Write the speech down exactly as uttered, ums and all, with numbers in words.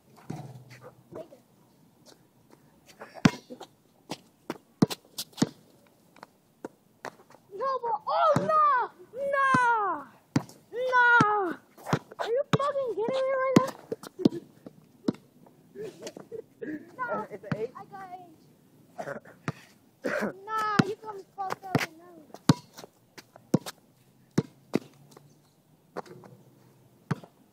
Oh no! No! No! Are you fucking kidding me right now? No! It's an eight? I got eight. Nah, you come fuck up now.